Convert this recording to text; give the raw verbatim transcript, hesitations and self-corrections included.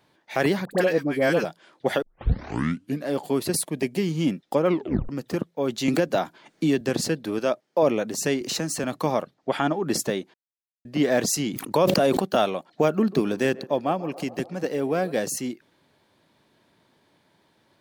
xeryaha kale ee magaalada waxay in ay qoysasku degan yihiin qoral mitir oo jiingad ah iyo darsadooda oo la dhisay shan sano ka hor waxaana u dhistay D R C goobta ay ku taalo waa dhul dawladeed oo maamulkii degmada ee waagaasi